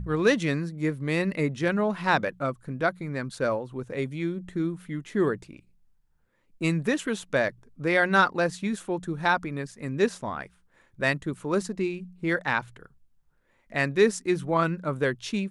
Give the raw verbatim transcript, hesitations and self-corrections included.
Religions give men a general habit of conducting themselves with a view to futurity. In this respect, they are not less useful to happiness in this life than to felicity hereafter, and this is one of their chief